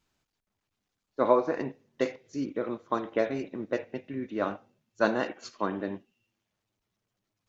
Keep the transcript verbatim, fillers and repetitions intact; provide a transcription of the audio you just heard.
Zu Hause entdeckt sie ihren Freund Gary im Bett mit Lydia, seiner Ex-Freundin.